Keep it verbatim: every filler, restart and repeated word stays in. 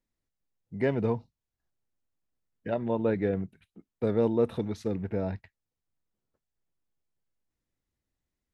جامد اهو. يا عم والله جامد. طيب يلا ادخل بالسؤال بتاعك.